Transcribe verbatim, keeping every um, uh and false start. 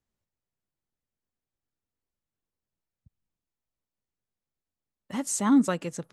That sounds like it's a